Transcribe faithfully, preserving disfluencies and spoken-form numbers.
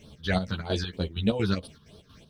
Jonathan Isaac, like we know is up